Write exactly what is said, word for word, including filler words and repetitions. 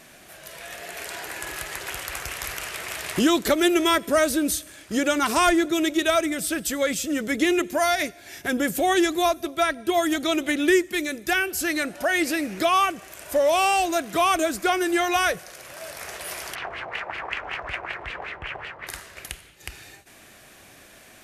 You'll come into my presence. You don't know how you're going to get out of your situation. You begin to pray, and before you go out the back door, you're going to be leaping and dancing and praising God for all that God has done in your life.